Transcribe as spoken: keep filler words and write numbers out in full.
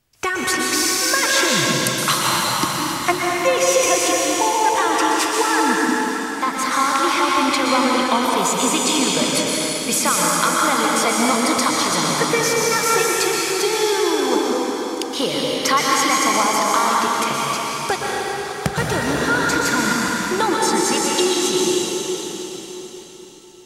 Damp smashing! And this is making more about each one. That's hardly helping to run the office, is it, Hubert? Besides, Uncle Elliot said not to touch his own. But there's nothing to do. Here, type this letter whilst I dictate. But I don't know how to type. Nonsense, it's easy.